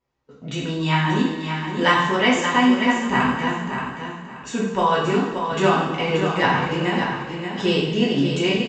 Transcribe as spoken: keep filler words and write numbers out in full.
Gimignani, La foresta incantata. Sul podio John L. Gardiner che dirige